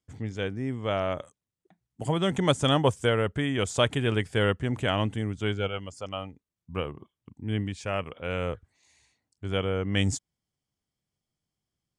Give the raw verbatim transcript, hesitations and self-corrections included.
میزدی و میخوام بدونم که مثلا با تراپی یا سایکدلیک تراپی هم که الان تو این روزای ذره مثلا میدونیم بیشتر ذره مین